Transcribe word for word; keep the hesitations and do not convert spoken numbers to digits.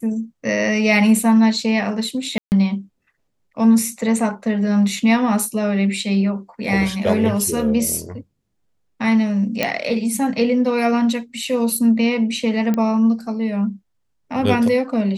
Siz, e, yani insanlar şeye alışmış yani onun stres attırdığını düşünüyor ama asla öyle bir şey yok. Yani öyle Alışkanlık ya. olsa biz aynen ya el, insan elinde oyalanacak bir şey olsun diye bir şeylere bağımlı kalıyor. Ama Evet, bende yok öyle